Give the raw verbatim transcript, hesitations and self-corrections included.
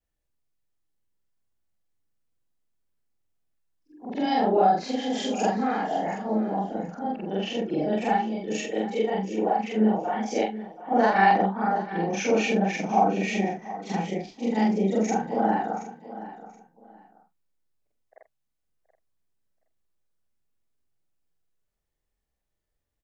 对，我其实是转码的，然后呢，我本科读的是别的专业，就是跟计算机完全没有关系。后来的话，读硕士的时候，就是想学计算机，就转过来了。